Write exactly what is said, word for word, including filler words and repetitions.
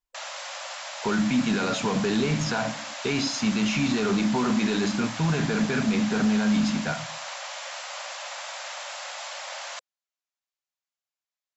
Colpiti dalla sua bellezza, essi decisero di porvi delle strutture per permetterne la visita.